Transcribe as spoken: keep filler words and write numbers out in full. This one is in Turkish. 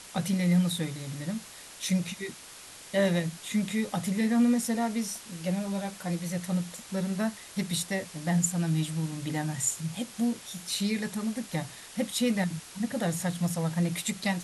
Atilla İlhan'ı söyleyebilirim. Çünkü evet, çünkü Atilla İlhan'ı mesela biz genel olarak hani bize tanıttıklarında hep işte ben sana mecburum bilemezsin. Hep bu şiirle tanıdık ya. Hep şeyden ne kadar saçma salak hani küçükken